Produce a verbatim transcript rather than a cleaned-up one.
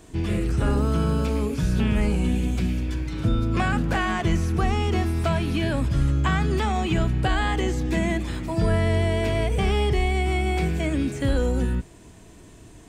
Get close to me. My body's waiting for you. I know your body's been waiting too.